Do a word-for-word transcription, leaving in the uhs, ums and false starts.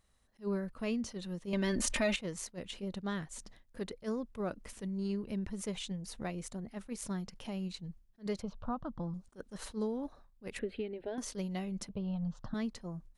who were acquainted with the immense treasures which he had amassed, could ill brook the new impositions raised on every slight occasion, and it is probable that the flaw, which was universally known to be in his title,